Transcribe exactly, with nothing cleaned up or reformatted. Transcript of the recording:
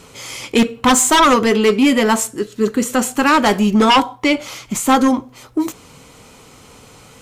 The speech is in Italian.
e passavano per le vie della, per questa strada di notte. È stato un, un